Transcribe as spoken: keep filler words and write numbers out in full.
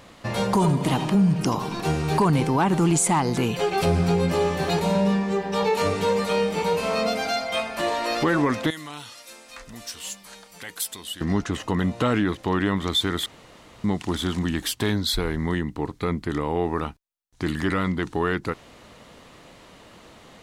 Contrapunto con Eduardo Lizalde. Vuelvo al tema. Muchos textos y muchos comentarios podríamos hacer. Pues es muy extensa y muy importante la obra del grande poeta.